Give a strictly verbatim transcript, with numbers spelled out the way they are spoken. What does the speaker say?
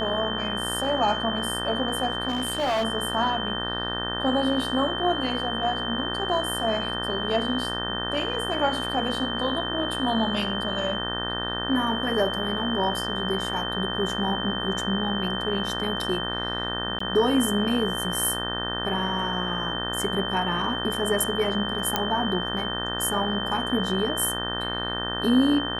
sei lá, eu comecei a ficar ansiosa, sabe? Quando a gente não planeja a viagem, nunca dá certo. E a gente tem esse negócio de ficar deixando tudo pro último momento, né? Não, pois é, eu também não gosto de deixar tudo pro último, último momento. A gente tem o quê? Dois meses pra se preparar e fazer essa viagem para Salvador, né? São quatro dias. E